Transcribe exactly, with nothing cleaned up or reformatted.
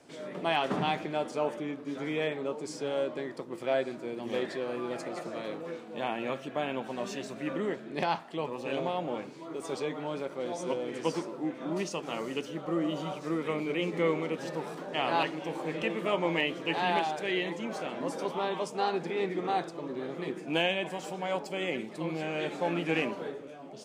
Nou ja, dan maak je inderdaad zelf die, die drie-een en dat is uh, denk ik toch bevrijdend. Uh, dan ja. weet je, de wedstrijd is voorbij. Ja, en je had je bijna nog een assist op je broer. Ja, klopt. Dat was helemaal uh, mooi. Dat zou zeker mooi zijn geweest. Wat, uh, wat, hoe, hoe is dat nou? Dat je, je, broer, je ziet je broer gewoon erin komen, dat is toch, ja, ja. lijkt me toch een kippenvel momentje. Dat je uh, met z'n tweeën in het team staan. Was het volgens mij was het na de drie-een die we maakten, kwam hij erin, of niet? Nee, nee, het was voor mij al twee-een. Toen uh, kwam hij erin.